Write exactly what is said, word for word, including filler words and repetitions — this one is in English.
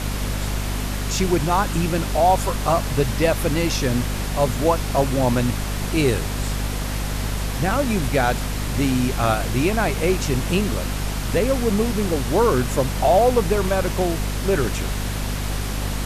She would not even offer up the definition of what a woman is. Now you've got the, uh, the N I H in England. They are removing a word from all of their medical literature.